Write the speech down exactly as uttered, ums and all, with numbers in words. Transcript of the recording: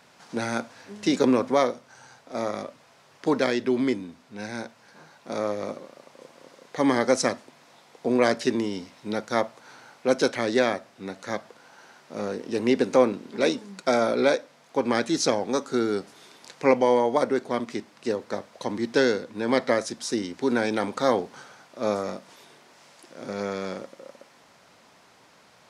นะฮะที่กำหนดว่าผู้ใดดูหมิ่นนะฮะพระมหากษัตริย์องค์ราชินีนะครับรัชทายาทนะครับอย่างนี้เป็นต้นและและกฎหมายที่สองก็คือพรบว่าด้วยความผิดเกี่ยวกับคอมพิวเตอร์ในมาตราสิบสี่ผู้ใดนำเข้า